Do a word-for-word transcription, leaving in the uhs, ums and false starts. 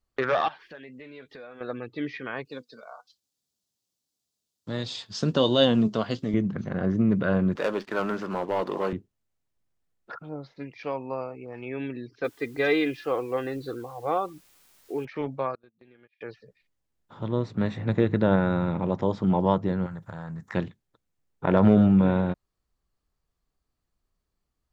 يبقى احسن. الدنيا بتبقى لما تمشي معاك كده بتبقى احسن. ماشي، بس انت والله يعني انت وحشني جدا، يعني عايزين نبقى نتقابل كده وننزل مع بعض قريب. خلاص ان شاء الله، يعني يوم السبت الجاي ان شاء الله ننزل مع بعض ونشوف بعض الدنيا ماشية ازاي. خلاص ماشي، احنا كده كده على تواصل مع بعض يعني، وهنبقى نتكلم على العموم.